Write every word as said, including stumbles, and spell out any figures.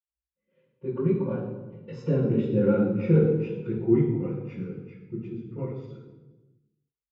The Greek one established their own church, the Griqua Church, which is Protestant.